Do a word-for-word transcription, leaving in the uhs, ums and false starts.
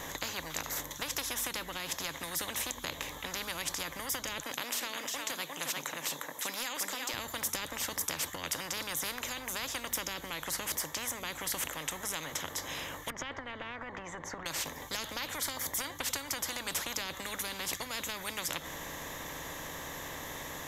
erheben darf. Wichtig ist hier der Bereich Diagnose und Feedback, indem ihr euch Diagnosedaten anschauen und direkt löschen könnt. Von hier aus kommt ihr auch ins Datenschutz-Dashboard, in dem ihr sehen könnt, welche Nutzerdaten Microsoft zu diesem Microsoft-Konto gesammelt hat. Und seid in der Lage, diese zu löschen. Laut Microsoft sind bestimmte Telemetriedaten notwendig, um etwa Windows ab